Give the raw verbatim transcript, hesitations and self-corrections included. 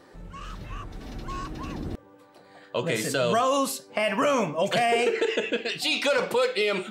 Okay, Listen, so Rose had room, okay? She could have put him